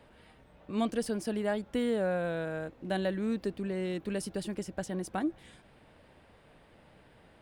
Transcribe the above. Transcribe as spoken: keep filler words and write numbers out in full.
montrer son solidarité euh, dans la lutte, toutes les, toutes les situations qui se passent en Espagne.